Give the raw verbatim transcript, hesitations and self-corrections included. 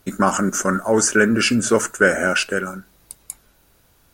Die machen von ausländischen Softwareherstellern.